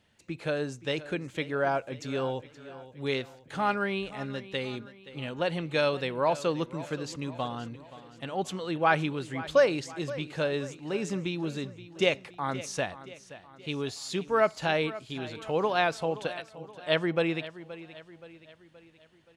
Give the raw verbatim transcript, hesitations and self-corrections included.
because they couldn't figure out a deal with Connery and that they, you know, let him go. They were also looking for this new Bond. And ultimately why he was replaced is because Lazenby was a dick on set. He was super uptight. He was a total asshole to everybody that